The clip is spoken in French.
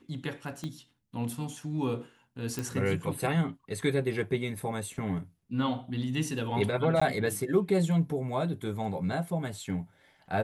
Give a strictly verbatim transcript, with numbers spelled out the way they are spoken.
hyper pratique, dans le sens où euh, euh, ça serait dit Euh, J'en sais qu'en rien. Est-ce que tu as déjà payé une formation? Hein? non, mais l'idée c'est d'avoir un Et truc ben voilà, gratuit, et ben quoi. c'est l'occasion pour moi de te vendre ma formation